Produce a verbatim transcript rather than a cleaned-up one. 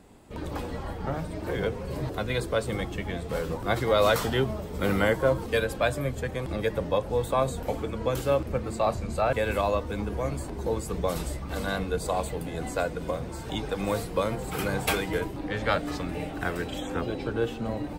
Uh, pretty good. I think a spicy McChicken is better though. Actually, what I like to do in America, get a spicy McChicken and get the buffalo sauce, open the buns up, put the sauce inside, get it all up in the buns, close the buns, and then the sauce will be inside the buns. Eat the moist buns, and then it's really good. You just got some average stuff. The traditional